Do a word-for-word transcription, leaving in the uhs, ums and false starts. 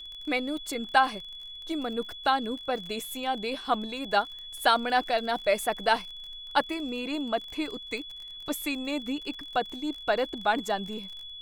ਮੈਨੂੰ ਚਿੰਤਾ ਹੈ ਕੀ ਮਨੁੱਖਤਾ ਨੂੰ ਪਰਦੇਸੀਆਂ ਦੇ ਹਮਲੇ ਦਾ ਸਾਹਮਣਾ ਕਰਨਾ ਪੈ ਸਕਦਾ ਹੈ ਅਤੇ ਮੇਰੇ ਮੱਥੇ ਉੱਤੇ ਪਸੀਨੇ ਦੀ ਇੱਕ ਪਤਲੀ ਪਰਤ ਬਣ ਜਾਂਦੀ ਹੈ।